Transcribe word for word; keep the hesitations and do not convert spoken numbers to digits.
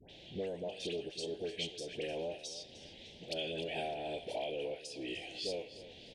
neuromuscular disorder patients like A L S, and then we have auto F C. So